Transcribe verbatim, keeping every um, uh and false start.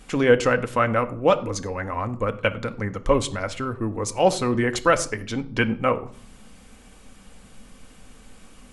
Actually, I tried to find out what was going on, but evidently the postmaster, who was also the express agent, didn't know.